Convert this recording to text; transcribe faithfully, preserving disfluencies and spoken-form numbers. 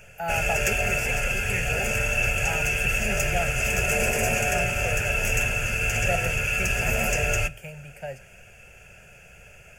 uh, about eight years, six to eight years old. Um, so she was young. She was young for better education. I think that she came because